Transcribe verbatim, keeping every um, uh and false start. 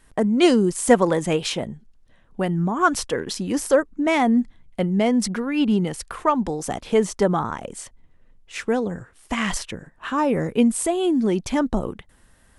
A new civilization, when monsters usurp men and men's greediness crumbles at his demise. Shriller, faster, higher, insanely tempoed.